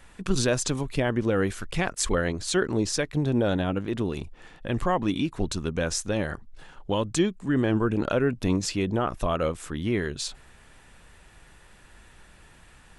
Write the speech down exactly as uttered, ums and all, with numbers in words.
He possessed a vocabulary for cat swearing certainly second to none out of Italy, and probably equal to the best there, while Duke remembered and uttered things he had not thought of for years.